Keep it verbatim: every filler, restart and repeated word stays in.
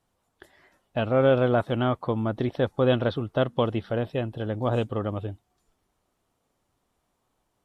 Errores relacionados con matrices pueden resultar por diferencias entre lenguajes de programación.